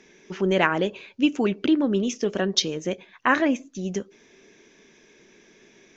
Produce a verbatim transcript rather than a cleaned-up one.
funerale vi fu il primo ministro francese Aristide.